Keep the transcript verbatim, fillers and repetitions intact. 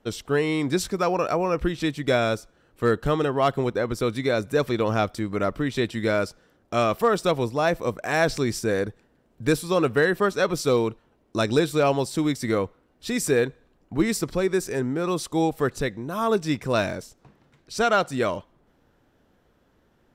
the screen just because I want to I want to appreciate you guys for coming and rocking with the episodes. You guys definitely don't have to, but I appreciate you guys. Uh, first off was Life of Ashley said, this was on the very first episode, like literally almost two weeks ago. She said, we used to play this in middle school for technology class. Shout out to y'all.